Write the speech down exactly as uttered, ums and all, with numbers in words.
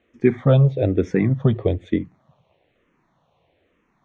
difference and the same frequency.